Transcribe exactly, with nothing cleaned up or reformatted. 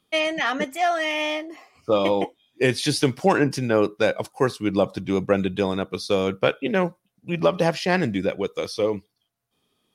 I'm a Dylan. So it's just important to note that, of course, we'd love to do a Brenda Dylan episode, but, you know, we'd love to have Shannon do that with us. So